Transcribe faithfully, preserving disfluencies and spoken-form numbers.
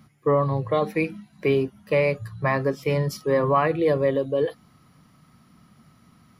Pornographic peacock magazines were widely available.